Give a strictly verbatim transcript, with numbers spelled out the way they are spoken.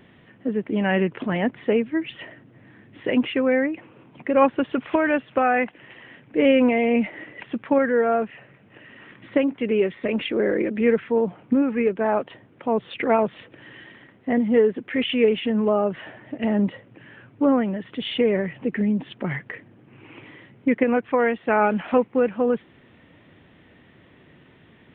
is it the United Plant Savers Sanctuary. You could also support us by being a supporter of Sanctity of Sanctuary, a beautiful movie about Paul Strauss and his appreciation, love, and willingness to share the green spark. You can look for us on Hopewood Holistic